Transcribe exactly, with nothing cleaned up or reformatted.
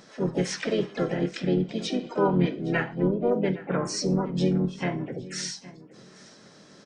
fu descritto dai critici come l'arrivo del prossimo Jimi Hendrix.